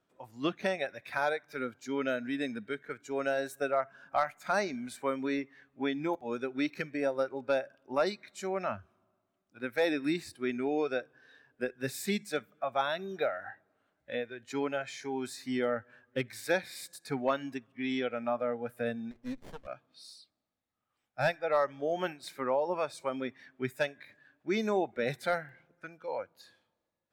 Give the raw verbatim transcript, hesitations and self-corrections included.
of looking at the character of Jonah and reading the book of Jonah is there are, are times when we, we know that we can be a little bit like Jonah. At the very least, we know that, that the seeds of, of anger uh, that Jonah shows here exist to one degree or another within each of us. I think there are moments for all of us when we, we think we know better than God.